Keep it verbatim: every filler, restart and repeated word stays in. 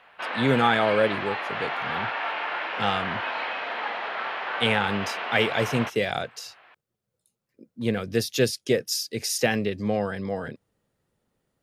You and I already work for Bitcoin. Um, and I, I think that, you know, this just gets extended more and more.